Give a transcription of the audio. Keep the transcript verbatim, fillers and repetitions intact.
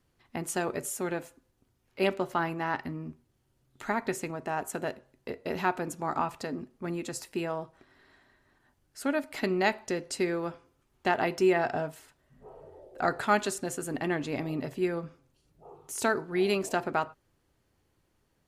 And so it's sort of amplifying that and practicing with that so that it, it happens more often when you just feel sort of connected to that idea of our consciousness as an energy. I mean, if you start reading stuff about